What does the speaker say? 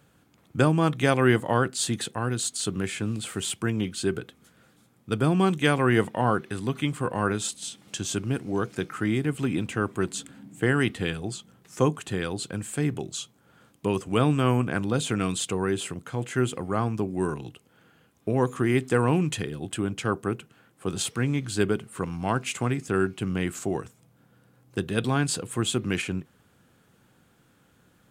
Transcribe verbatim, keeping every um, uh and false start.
Belmont Gallery of Art seeks artist submissions for spring exhibit. The Belmont Gallery of Art is looking for artists to submit work that creatively interprets fairy tales, folk tales, and fables, both well-known and lesser-known stories from cultures around the world, or create their own tale to interpret for the spring exhibit from March twenty-third to May fourth. The deadlines for submission